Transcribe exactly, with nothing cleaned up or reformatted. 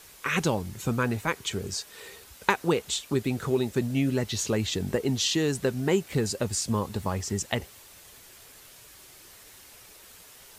add-on for manufacturers, at which we've been calling for new legislation that ensures the makers of smart devices adhere